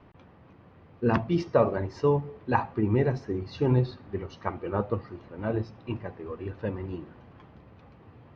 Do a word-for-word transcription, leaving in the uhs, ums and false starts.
La pista organizó las primeras ediciones de los campeonatos regionales en categoría femenina.